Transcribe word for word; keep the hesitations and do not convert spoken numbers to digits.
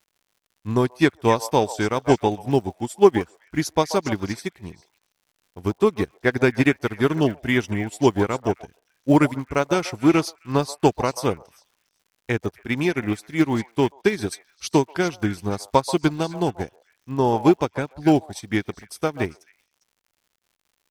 Но те, кто остался и работал в новых условиях, приспосабливались и к ним. В итоге, когда директор вернул прежние условия работы, уровень продаж вырос на сто процентов. Этот пример иллюстрирует тот тезис, что каждый из нас способен на многое, но вы пока плохо себе это представляете.